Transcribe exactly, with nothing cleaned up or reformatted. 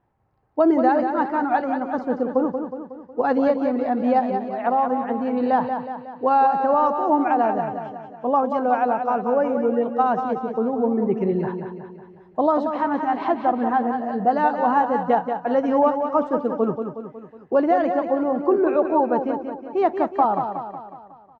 ومن ذلك ما كانوا عليه من قسوة القلوب وأذيتهم لأنبيائهم وإعراضهم عن دين الله وتواطؤهم على ذلك. والله جل وعلا قال: فويل للقاسية قلوبهم من ذكر الله. والله سبحانه وتعالى حذر من هذا البلاء وهذا الداء الذي هو قسوة القلوب. ولذلك يقولون: كل عقوبة هي كفارة،